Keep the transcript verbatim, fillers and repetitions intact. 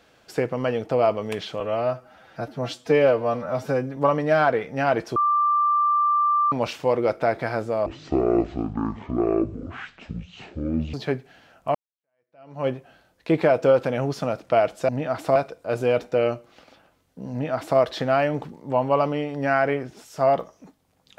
Szépen megyünk tovább a műsorral. Hát most tél van, azt egy valami nyári, nyári cucc. Most forgatták ehhez a századik lábos cucchoz. Úgyhogy azt hittem, hogy ki kell tölteni a huszonöt percet. Mi a szart, ezért mi a szart csináljunk? Van valami nyári szar